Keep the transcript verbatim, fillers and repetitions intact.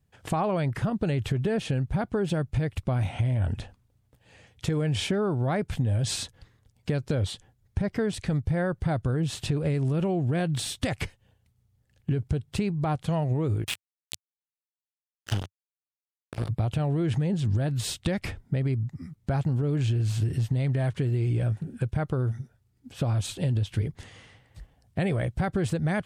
Following company tradition, peppers are picked by hand. To ensure ripeness, get this, pickers compare peppers to a little red stick, le petit bâton rouge. Bâton rouge means red stick. Maybe Baton Rouge is, is named after the uh, the pepper sauce industry. Anyway, peppers that match